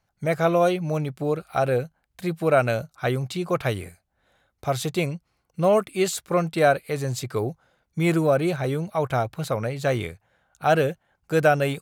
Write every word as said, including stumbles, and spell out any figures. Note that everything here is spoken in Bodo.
मेघालय, मणिपुर आरो त्रिपुरानो हायुंथि गथायो, फारसेथिं नर्थ-ईस्ट फ्रन्टियार एजेन्सीखौ मिरुआरि हायुं आवथा फोसावनाय जायो आरो गोदानै